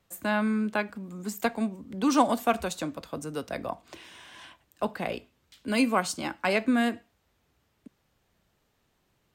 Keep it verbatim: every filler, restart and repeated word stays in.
Jestem tak, z taką dużą otwartością podchodzę do tego. Okej, okay. No i właśnie, a jak my